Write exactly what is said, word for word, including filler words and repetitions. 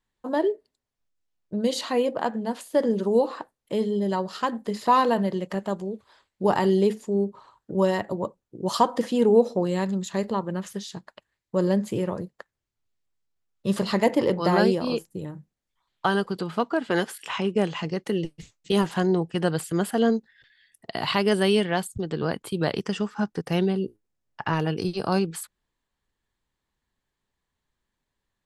عمل مش هيبقى بنفس الروح اللي لو حد فعلًا اللي كتبه وألّفه و و وحَط فيه روحه يعني مش هيطلع بنفس الشكل، والّا أنتِ إيه رأيِك؟ يعني في الحاجات والله الإبداعية قصدي يعني. أنا كنت بفكر في نفس الحاجة، الحاجات اللي فيها فن وكده، بس مثلا حاجة زي الرسم دلوقتي بقيت أشوفها بتتعمل على ال إيه آي بس